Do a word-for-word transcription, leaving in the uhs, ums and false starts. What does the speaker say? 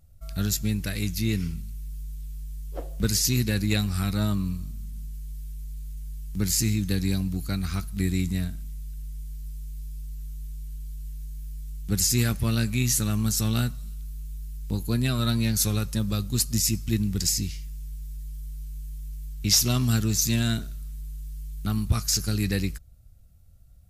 harus minta izin, bersih dari yang haram, bersih dari yang bukan hak dirinya, bersih apalagi selama sholat. Pokoknya orang yang sholatnya bagus, disiplin, bersih. Islam harusnya nampak sekali dari